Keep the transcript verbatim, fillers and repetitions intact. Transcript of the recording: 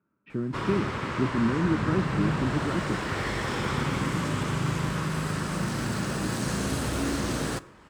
Insurance too, with the name your price point from Progressive.